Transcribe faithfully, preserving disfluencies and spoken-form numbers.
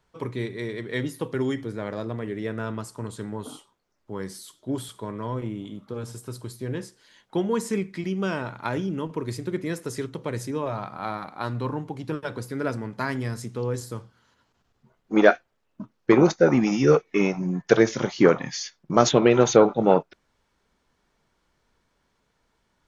porque eh, he visto Perú y pues la verdad la mayoría nada más conocemos pues Cusco, ¿no? Y, y todas estas cuestiones. ¿Cómo es el clima ahí, no? Porque siento que tiene hasta cierto parecido a, a Andorra un poquito en la cuestión de las montañas y todo esto. Mira, Perú está dividido en tres regiones. Más o menos son como